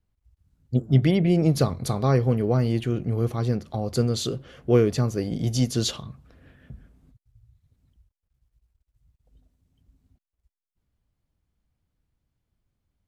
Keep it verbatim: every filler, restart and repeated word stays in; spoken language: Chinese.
你你逼一逼，你长长大以后，你万一就你会发现，哦，真的是我有这样子一一技之长。